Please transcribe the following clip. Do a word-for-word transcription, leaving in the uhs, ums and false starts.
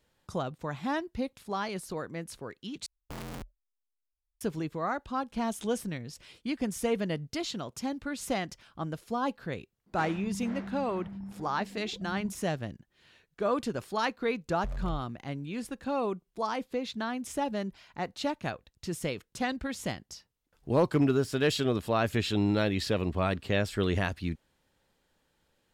Club for hand-picked fly assortments for each. Exclusively for our podcast listeners, you can save an additional ten percent on the Fly Crate by using the code fly fish ninety-seven. Go to the fly crate dot com and use the code fly fish ninety-seven at checkout to save ten percent. Welcome to this edition of the Fly Fishing ninety-seven podcast. Really happy you